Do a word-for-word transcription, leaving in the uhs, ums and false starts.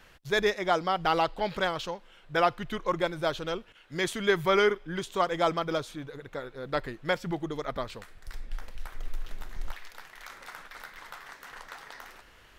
vous aider également dans la compréhension de la culture organisationnelle, mais sur les valeurs, l'histoire également de la société d'accueil. Merci beaucoup de votre attention.